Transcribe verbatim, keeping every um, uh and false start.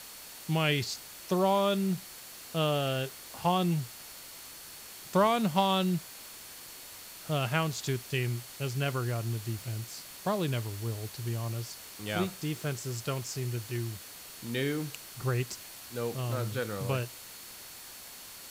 my Thrawn, uh, Han, Thrawn, Han, uh, Houndstooth team has never gotten a defense. Probably never will, to be honest. Yeah. Fleet defenses don't seem to do new great. No, nope, um, not generally. But